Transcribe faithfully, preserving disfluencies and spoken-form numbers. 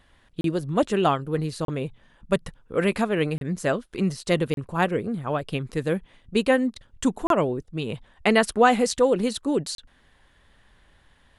He was much alarmed when he saw me, but recovering himself, instead of inquiring how I came thither, began to quarrel with me, and ask why I stole his goods.